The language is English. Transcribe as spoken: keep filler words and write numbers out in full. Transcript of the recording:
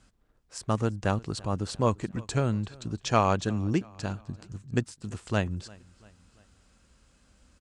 Smothered doubtless by the smoke, it returned to the charge and leaped out into the midst of the flames.